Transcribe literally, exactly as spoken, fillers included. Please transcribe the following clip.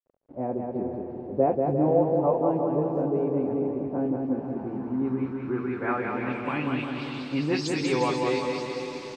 attitude. That's Noel's outline for this Sunday evening. I think the time is going to be really, really valuable. And finally, in this video update,